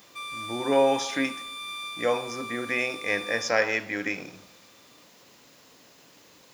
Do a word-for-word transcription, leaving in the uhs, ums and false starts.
Buroh Street, Yangtze Building and S I A Building